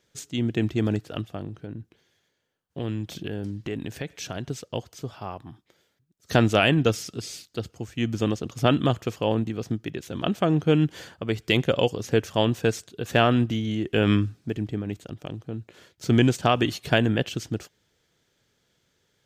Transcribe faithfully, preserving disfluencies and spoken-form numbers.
die mit dem Thema nichts anfangen können. Und ähm, den Effekt scheint es auch zu haben. Es kann sein, dass es das Profil besonders interessant macht für Frauen, die was mit B D S M anfangen können, aber ich denke auch, es hält Frauen fest, äh, fern, die ähm, mit dem Thema nichts anfangen können. Zumindest habe ich keine Matches mit